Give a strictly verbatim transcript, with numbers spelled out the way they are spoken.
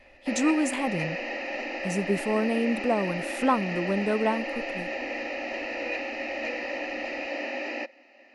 He drew his head in, as if before an aimed blow, and flung the window round quickly.